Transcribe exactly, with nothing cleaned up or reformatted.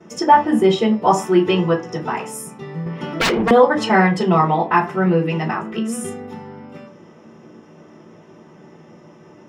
to that position while sleeping with the device. It will return to normal after removing the mouthpiece.